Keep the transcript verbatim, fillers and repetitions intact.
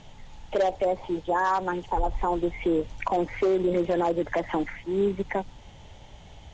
C R E P S já, na instalação desse Conselho Regional de Educação Física.